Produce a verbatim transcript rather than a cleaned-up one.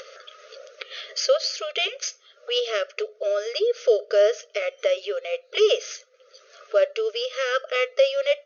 So students, we have to only focus at the unit place. What do we have at the unit